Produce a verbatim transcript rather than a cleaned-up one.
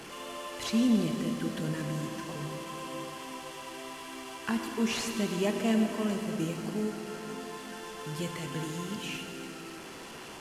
Přijměte tuto nabídku. Ať už jste v jakémkoliv věku, jděte blíž